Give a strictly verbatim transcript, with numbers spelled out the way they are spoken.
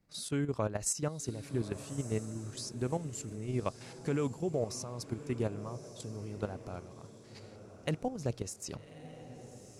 sur la science et la philosophie, mais nous devons nous souvenir que le gros bon sens peut également se nourrir de la peur. Elle pose la question: